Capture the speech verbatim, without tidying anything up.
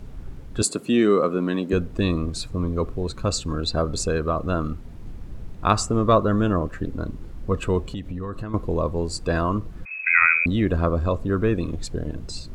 Just a few of the many good things Flamingo Pool's customers have to say about them. Ask them about their mineral treatment, which will keep your chemical levels down and you to have a healthier bathing experience.